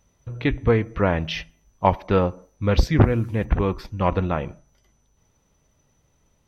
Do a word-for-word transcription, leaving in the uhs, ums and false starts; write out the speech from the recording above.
The Kidby branch of the Merseyrail network's Northern Line.